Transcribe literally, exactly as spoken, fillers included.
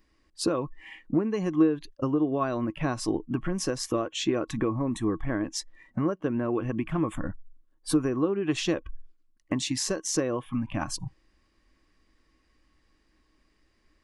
So, when they had lived a little while in the castle, the princess thought she ought to go home to her parents, and let them know what had become of her. So they loaded a ship, and she set sail from the castle.